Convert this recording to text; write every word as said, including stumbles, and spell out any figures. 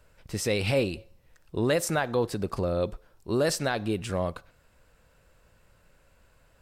to say, hey, let's not go to the club. Let's not get drunk.